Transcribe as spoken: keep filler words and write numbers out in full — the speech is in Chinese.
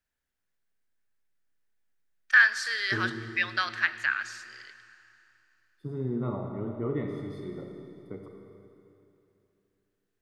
但是好像也不用到太扎实。就是那种有有点湿湿的这种。